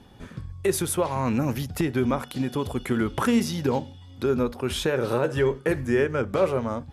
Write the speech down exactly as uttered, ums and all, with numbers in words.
Et ce soir, un invité de marque qui n'est autre que le président de notre chère radio M D M, Benjamin.